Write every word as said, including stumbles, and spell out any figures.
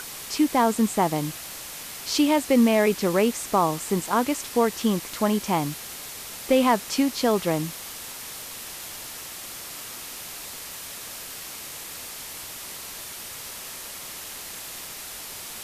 two thousand seven. She has been married to Rafe Spall since August fourteenth, twenty ten. They have two children.